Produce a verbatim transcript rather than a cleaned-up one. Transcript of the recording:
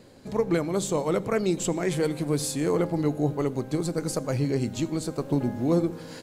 O problema, olha só, olha pra mim que sou mais velho que você, olha pro meu corpo, olha pro teu, você tá com essa barriga ridícula, você tá todo gordo,